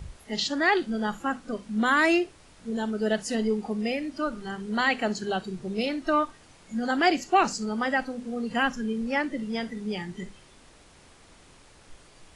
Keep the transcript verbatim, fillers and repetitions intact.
E Chanel non ha fatto mai una moderazione di un commento, non ha mai cancellato un commento, non ha mai risposto, non ha mai dato un comunicato, né niente, di niente, di niente.